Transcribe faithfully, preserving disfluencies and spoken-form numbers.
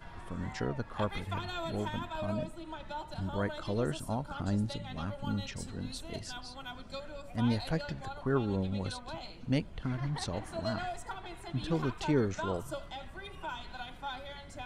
Furniture of the carpet had woven on it, in bright colors, all kinds of laughing children's faces. And the effect of the queer room was to make Todd himself laugh, until the tears rolled